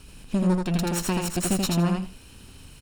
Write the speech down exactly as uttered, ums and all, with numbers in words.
He looked into his face beseechingly.